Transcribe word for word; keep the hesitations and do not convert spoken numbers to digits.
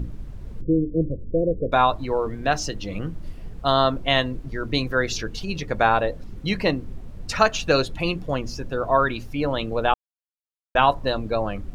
being empathetic about your messaging, um, and you're being very strategic about it, you can touch those pain points that they're already feeling without without them going,